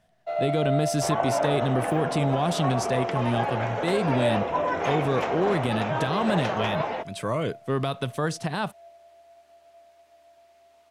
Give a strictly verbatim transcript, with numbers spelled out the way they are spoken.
They go to Mississippi State. Number fourteen, Washington State, coming off a big win over Oregon, a dominant win. That's right. For about the first half.